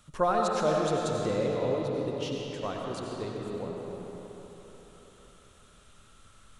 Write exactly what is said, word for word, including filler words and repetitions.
Prized treasures of today always be the cheap trifles of the day before.